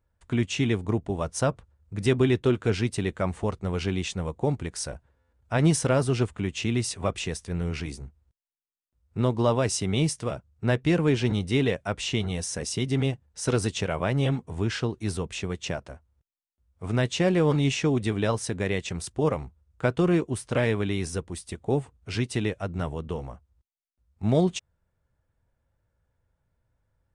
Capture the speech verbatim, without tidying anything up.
включили в группу WhatsApp, где были только жители комфортного жилищного комплекса, они сразу же включились в общественную жизнь. Но глава семейства на первой же неделе общения с соседями с разочарованием вышел из общего чата. Вначале он еще удивлялся горячим спорам, которые устраивали из-за пустяков жители одного дома. Молча